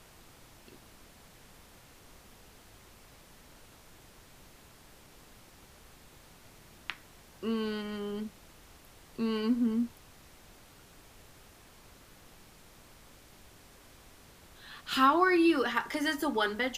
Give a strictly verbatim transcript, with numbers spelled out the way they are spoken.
Mm. Mm-hmm. How are you, because it's a one bedroom